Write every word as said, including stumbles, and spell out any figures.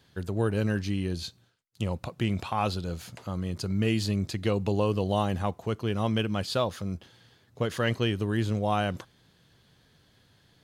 The word energy is, you know, p- being positive. I mean, it's amazing to go below the line how quickly, and I'll admit it myself. And quite frankly, the reason why I'm